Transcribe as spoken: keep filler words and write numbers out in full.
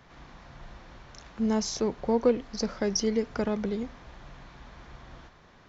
в носу гоголь заходили корабли